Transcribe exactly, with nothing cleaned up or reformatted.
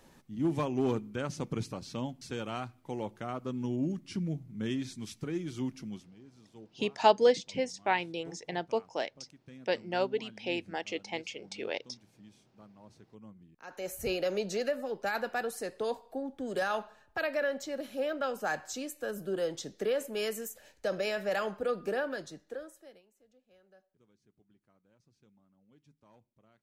E o valor dessa prestação será colocada no último mês, nos três últimos meses. He published his findings in a booklet, but nobody paid much attention to it. A terceira medida é voltada para o setor cultural. Para garantir renda aos artistas durante três meses, também haverá um programa de transferência de renda. Vai ser publicado essa semana um edital para